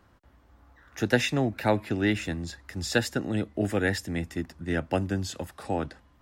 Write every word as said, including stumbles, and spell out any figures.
Traditional calculations consistently overestimated the abundance of cod.